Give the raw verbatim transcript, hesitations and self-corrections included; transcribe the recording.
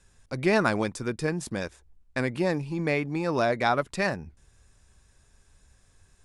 Again I went to the tinsmith, and again he made me a leg out of tin.